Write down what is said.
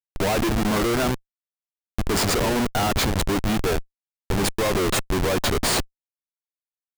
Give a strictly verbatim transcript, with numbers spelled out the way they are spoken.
Why did he murder him? Because his own actions were evil, and his brothers were righteous.